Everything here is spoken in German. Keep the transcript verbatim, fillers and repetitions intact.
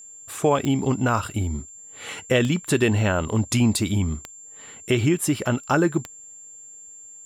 vor ihm und nach ihm. Er liebte den Herrn und diente ihm. Er hielt sich an alle Gebote